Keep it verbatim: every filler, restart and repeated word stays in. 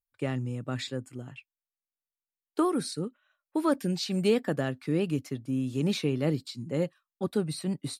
gelmeye başladılar. Doğrusu Huvat'ın şimdiye kadar köye getirdiği yeni şeyler içinde otobüsün üstü